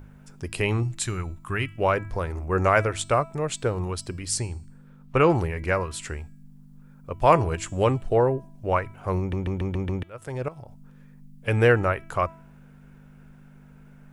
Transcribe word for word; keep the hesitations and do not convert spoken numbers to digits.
They came to a great wide plain where neither stock nor stone was to be seen, but only a gallows tree, upon which one poor wight hung nothing at all, and their knight caught